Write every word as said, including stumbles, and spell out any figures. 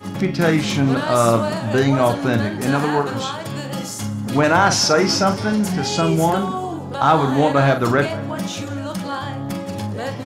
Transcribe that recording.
Reputation of being authentic. In other words, when I say something to someone, I would want to have the reputation